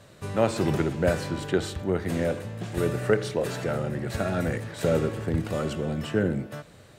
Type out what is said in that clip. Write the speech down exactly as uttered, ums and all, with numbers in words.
Nice little bit of maths is just working out where the fret slots go in a guitar neck so that the thing plays well in tune.